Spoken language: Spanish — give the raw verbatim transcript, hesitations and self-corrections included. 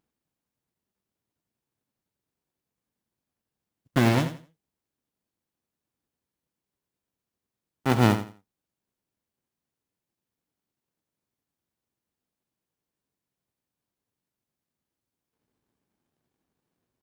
Mm, ujú,